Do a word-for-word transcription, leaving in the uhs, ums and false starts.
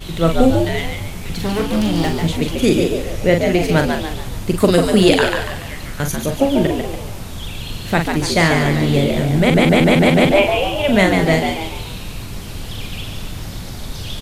situation utifrån vårt perspektiv. Och jag tror liksom att det kommer ske att situationer faktiskt tjänar mer än män. Men